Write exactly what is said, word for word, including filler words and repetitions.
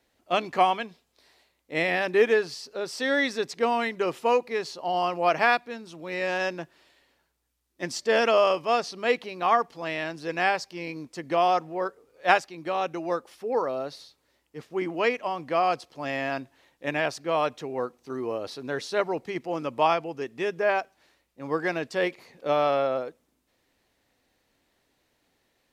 Uncommon. And it is a series that's going to focus on what happens when, instead of us making our plans and asking to God work, asking God to work for us, if we wait on God's plan and ask God to work through us. And there's several people in the Bible that did that, and we're going to take uh,